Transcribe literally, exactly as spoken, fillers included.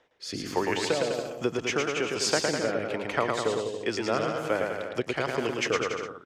See for yourself that the Church of the Second Vatican Council is not in fact the Catholic Church.